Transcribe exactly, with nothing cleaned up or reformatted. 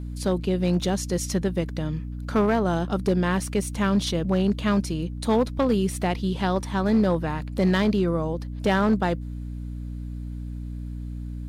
so giving justice to the victim. Corella of Damascus Township, Wayne County, told police that he held Helen Novak, the ninety-year-old, down by